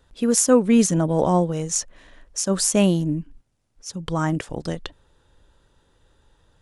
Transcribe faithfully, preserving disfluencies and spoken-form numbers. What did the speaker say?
He was so reasonable always, so sane, so blindfolded.